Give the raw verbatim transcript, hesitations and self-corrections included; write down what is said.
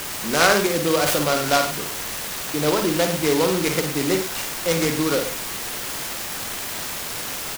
nange e dow asaman labdo ina waɗi nagge wonge hedde lekki e nge dura